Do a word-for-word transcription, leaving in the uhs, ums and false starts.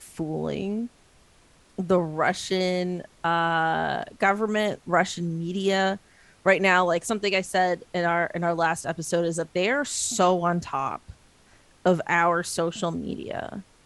fooling the Russian uh, government, Russian media right now. Like something I said in our in our last episode is that they are so on top of our social media